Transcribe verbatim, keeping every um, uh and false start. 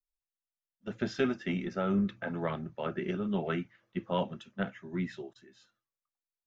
The facility is owned and run by the Illinois Department of Natural Resources.